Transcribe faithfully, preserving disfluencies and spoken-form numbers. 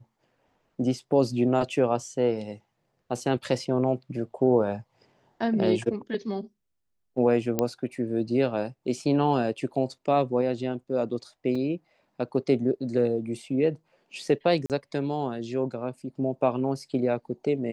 dispose d'une nature assez, assez impressionnante. Du coup, euh, ah, mais euh, je... complètement. Ouais, je vois ce que tu veux dire. Et sinon, euh, tu comptes pas voyager un peu à d'autres pays à côté de, de, du Suède? Je sais pas exactement, euh, géographiquement parlant, ce qu'il y a à côté, mais